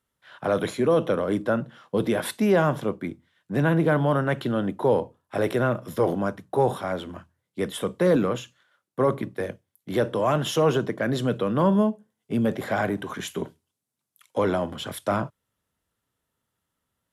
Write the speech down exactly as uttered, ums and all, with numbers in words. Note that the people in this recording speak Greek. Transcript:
Αλλά το χειρότερο ήταν ότι αυτοί οι άνθρωποι δεν άνοιγαν μόνο ένα κοινωνικό, αλλά και ένα δογματικό χάσμα. Γιατί στο τέλος πρόκειται για το αν σώζεται κανείς με τον νόμο ή με τη χάρη του Χριστού. Όλα όμως αυτά